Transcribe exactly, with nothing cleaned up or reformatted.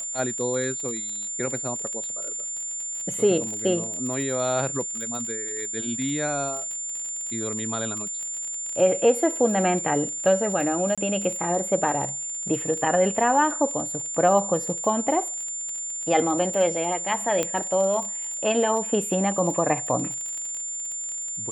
y todo eso, y quiero pensar en otra cosa, la verdad. Entonces, sí, como que sí. no, no llevar los problemas de, del día y dormir mal en la noche. Eso es fundamental. Entonces, bueno, uno tiene que saber separar, disfrutar del trabajo con sus pros, con sus contras, y al momento de llegar a casa dejar todo en la oficina como corresponde.